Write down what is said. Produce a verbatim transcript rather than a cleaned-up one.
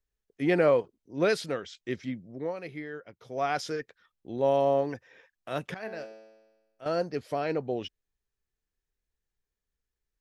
you know, listeners, if you want to hear a classic, long, uh, kind of undefinable